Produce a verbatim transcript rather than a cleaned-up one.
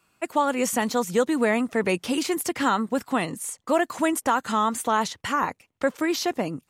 Quality essentials you'll be wearing for vacations to come with Quince. Go to quince.com slash pack for free shipping